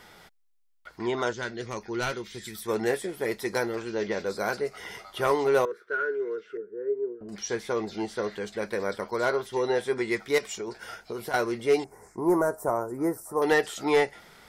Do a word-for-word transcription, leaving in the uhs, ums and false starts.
Nie ma żadnych okularów przeciwsłonecznych, tutaj cyganorzy do dziadogady. Ciągle o staniu, o siedzeniu. Przesądni są też na temat okularów słonecznych, będzie pieprzył to cały dzień. Nie ma co, jest słonecznie.